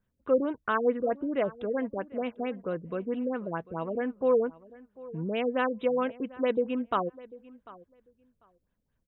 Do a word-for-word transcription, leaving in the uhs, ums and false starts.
करून आयज रातीं रेस्टॉरंटांतलें हें गजबजिल्लें वातावरण पळोवन मेजार जेवण इतले बेगीन पावता